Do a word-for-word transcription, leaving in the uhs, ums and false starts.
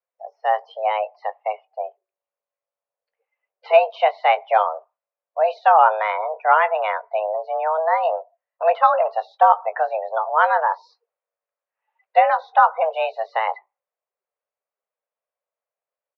thirty-eight to fifty. Teacher, said John, we saw a man driving out demons in your name, and we told him to stop because he was not one of us. Do not stop him, Jesus said.